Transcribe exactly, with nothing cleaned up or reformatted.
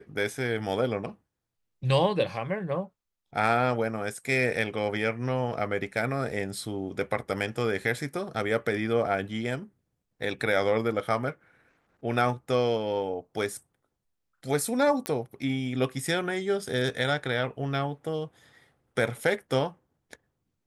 de ese modelo, ¿no? No, del Hammer, no. Ah, bueno, es que el gobierno americano en su departamento de ejército había pedido a G M, el creador de la Hammer, un auto, pues, pues un auto. Y lo que hicieron ellos e- era crear un auto perfecto